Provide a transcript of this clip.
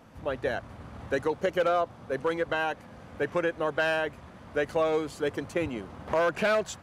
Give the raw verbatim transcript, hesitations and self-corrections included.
my deck. They go pick it up, they bring it back, they put it in our bag, they close, they continue. Our accounts